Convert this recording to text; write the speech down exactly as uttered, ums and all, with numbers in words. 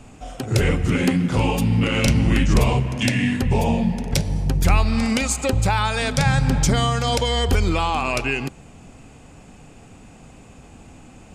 Airplane come and we drop the bomb. Come, Mister Taliban, turn over Bin Laden.